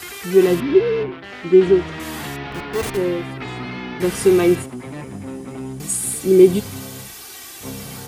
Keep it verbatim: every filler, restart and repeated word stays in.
de la vie des autres. Par contre, euh, dans ce mindset, il met du temps.